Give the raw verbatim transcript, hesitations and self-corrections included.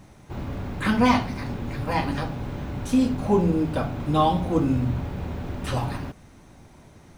ครั้งแรกนะครับครั้งแรกนะครับที่คุณกับน้องคุณทะเลาะกัน